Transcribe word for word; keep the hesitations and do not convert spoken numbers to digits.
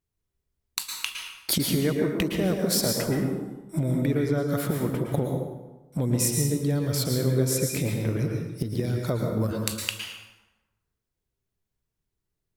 Kiki yakutteko akusatu mu mbiro z'akafubutuko mu misinde gy'amasomero ga sekendule egya Kaggwa.